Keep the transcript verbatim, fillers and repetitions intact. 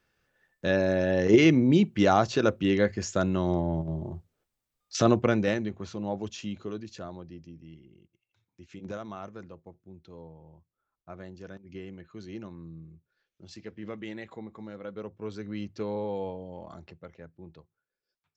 Ehm, e mi piace la piega che stanno stanno prendendo in questo nuovo ciclo, diciamo, di di di di film della Marvel dopo appunto Avengers Endgame e così, non non si capiva bene come come avrebbero proseguito, anche perché appunto